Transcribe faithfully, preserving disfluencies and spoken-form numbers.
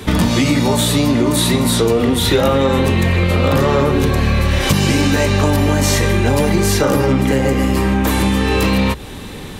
Vivo sin luz, sin solución. Dime cómo es el horizonte.